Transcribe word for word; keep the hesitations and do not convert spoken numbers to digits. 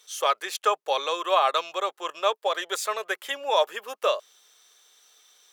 ସ୍ୱାଦିଷ୍ଟ ପଲଉର ଆଡ଼ମ୍ବରପୂର୍ଣ୍ଣ ପରିବେଷଣ ଦେଖି ମୁଁ ଅଭିଭୂତ।